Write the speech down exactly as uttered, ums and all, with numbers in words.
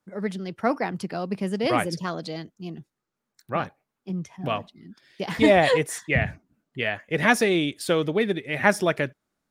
originally programmed to go because it is right. intelligent, you know. Right. Intelligent. Well, yeah. Yeah. It's yeah. Yeah. It has a, so the way that it, it has like a